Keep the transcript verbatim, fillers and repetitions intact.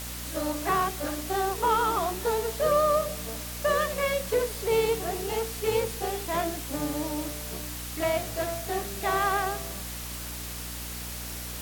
Zo gaat het de handen toe, de eindjes leven is geestig en goed, blijft het de kaart.